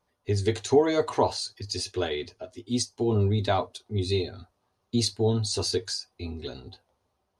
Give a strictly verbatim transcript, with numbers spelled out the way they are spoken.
His Victoria Cross is displayed at the Eastbourne Redoubt Museum, Eastbourne, Sussex, England.